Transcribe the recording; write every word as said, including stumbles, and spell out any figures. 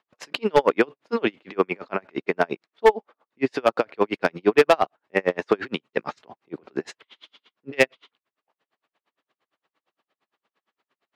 次のよっつの力量を磨かなきゃいけないという数学科協議会によれば、えー、そういうふうに言ってますということです。で、